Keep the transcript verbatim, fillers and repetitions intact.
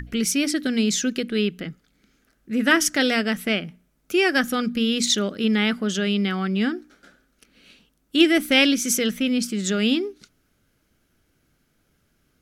πλησίασε τον Ιησού και του είπε «Διδάσκαλε αγαθέ, τι αγαθόν ποιήσω ή να έχω ζωήν αιώνιον? Ή δε θέλεις εισελθήν στη ζωήν?»